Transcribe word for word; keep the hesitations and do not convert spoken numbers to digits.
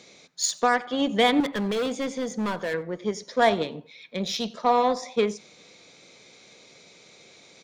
Sparky then amazes his mother with his playing, and she calls his